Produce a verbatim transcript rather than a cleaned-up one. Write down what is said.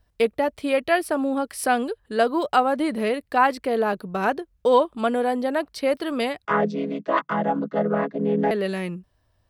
एकटा थिएटर समूहक सङ्ग लघु अवधि धरि काज कयलाक बाद ओ मनोरञ्जनक क्षेत्रमे आजीविका आरम्भ करबाक निर्णय लेलनि।